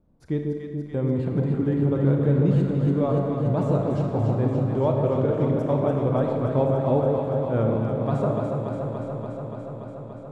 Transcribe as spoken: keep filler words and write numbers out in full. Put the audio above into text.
Es geht, ähm, ich habe mit den Kollegen von der Göttger nicht über Wasser gesprochen, denn dort bei der Göttger gibt es auch einen Bereich, wir kaufen auch ähm, Wasser, Wasser, Wasser.